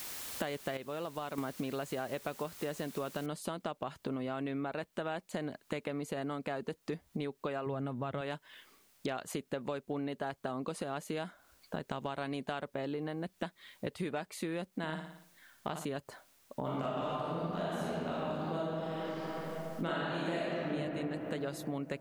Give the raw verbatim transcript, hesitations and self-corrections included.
tai että ei voi olla varma, että millaisia epäkohtia sen tuotannossa on tapahtunut ja on ymmärrettävää, että sen tekemiseen on käytetty niukkoja luonnonvaroja ja sitten voi punnita, että onko se asia tai tavara niin tarpeellinen, että, että hyväksyy, että nämä asiat on tapahtunut. Mä itse mietin, että jos mun